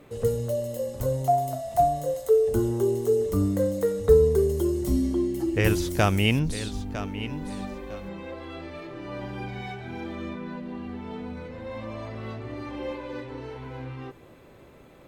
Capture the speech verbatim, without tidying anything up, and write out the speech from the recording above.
Els camins, els camins